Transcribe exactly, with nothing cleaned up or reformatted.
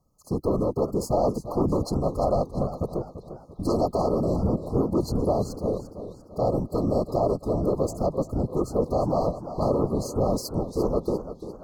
ખેતોનો પ્રતિસાદ ખૂબ જ નકારાત્મક હતો, જેના કારણે હું ખૂબ જ નિરાશ થયો, કારણ કે મેં કાર્યક્રમ વ્યવસ્થાપકની કુશળતામાં મારો વિશ્વાસ મૂક્યો હતો.